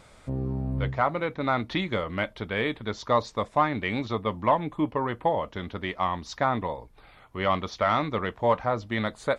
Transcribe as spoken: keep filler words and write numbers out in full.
The Cabinet in Antigua met today to discuss the findings of the Blom-Cooper report into the arms scandal. We understand the report has been accepted